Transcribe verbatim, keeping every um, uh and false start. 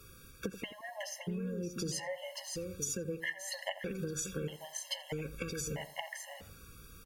But they were seemingly deserted, so they could effortlessly to their exit.